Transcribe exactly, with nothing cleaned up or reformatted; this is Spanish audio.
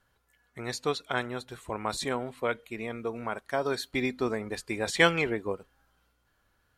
En estos años de formación fue adquiriendo un marcado espíritu de investigación y rigor.